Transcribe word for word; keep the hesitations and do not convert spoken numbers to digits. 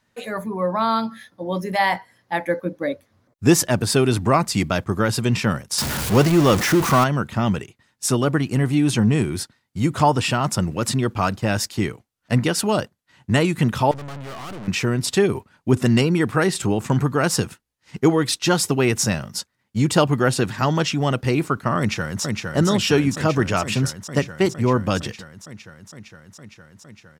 or if we were wrong, but we'll do that after a quick break. This episode is brought to you by Progressive Insurance. Whether you love true crime or comedy, celebrity interviews or news, you call the shots on what's in your podcast queue. And guess what? Now you can call them on your auto insurance too with the Name Your Price tool from Progressive. It works just the way it sounds. You tell Progressive how much you want to pay for car insurance, insurance and they'll show you coverage options that fit your budget.